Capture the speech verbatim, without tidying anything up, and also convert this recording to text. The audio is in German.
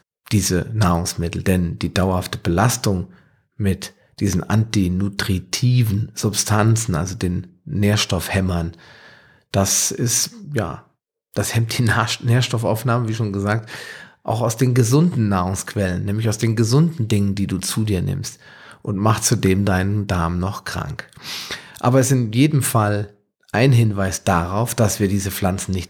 diese Nahrungsmittel, denn die dauerhafte Belastung mit diesen antinutritiven Substanzen, also den Nährstoffhämmern, das ist, ja, das hemmt die Nährstoffaufnahme, wie schon gesagt, auch aus den gesunden Nahrungsquellen, nämlich aus den gesunden Dingen, die du zu dir nimmst, und macht zudem deinen Darm noch krank. Aber es ist in jedem Fall ein Hinweis darauf, dass wir diese Pflanzen nicht